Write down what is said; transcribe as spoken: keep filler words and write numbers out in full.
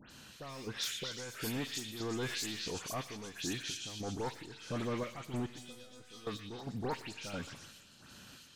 Taal is per definitie dualistisch of atomistisch, het zijn allemaal blokjes. Maar waar atomistisch dat blokjes zijn.